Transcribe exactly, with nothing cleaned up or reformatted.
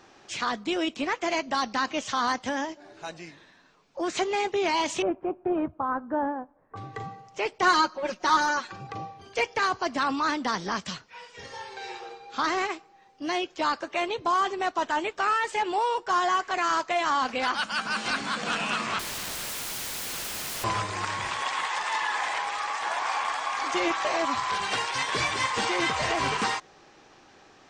शादी हुई थी ना तेरे दादा के साथ। हाँ जी। उसने भी ऐसी चिट्टी पग, चिट्टा कुर्ता, चिट्टा पजामा डाला था। हाँ नहीं चक के नहीं, बाद में पता नहीं कहाँ से मुंह काला करा के आ गया। जीते जीते